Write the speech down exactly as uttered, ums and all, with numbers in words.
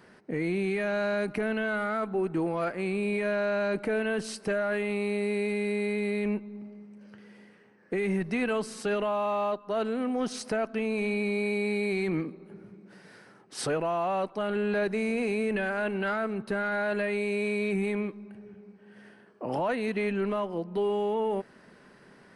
إياك نعبد وإياك نستعين اهدنا الصراط المستقيم صراط الذين أنعمت عليهم غير المغضوب